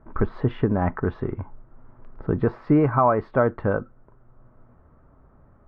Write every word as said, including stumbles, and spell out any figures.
precision accuracy. So just see how I start to